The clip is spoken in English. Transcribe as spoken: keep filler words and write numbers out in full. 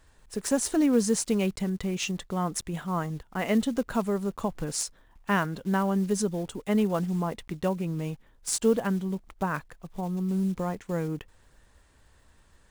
Successfully resisting a temptation to glance behind, I entered the cover of the coppice, and, now invisible to anyone who might be dogging me, stood and looked back upon the moon-bright road.